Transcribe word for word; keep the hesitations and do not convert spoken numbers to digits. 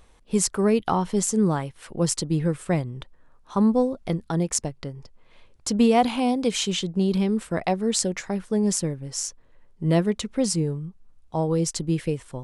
His great office in life was to be her friend, humble and unexpected, to be at hand if she should need him for ever so trifling a service, never to presume, always to be faithful.